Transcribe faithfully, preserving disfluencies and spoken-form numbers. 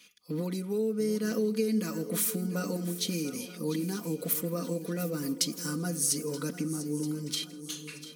Buli lw'obeera ogenda okufumba omuceere olina okufuba okulaba nti amazzi ogapima bulungi.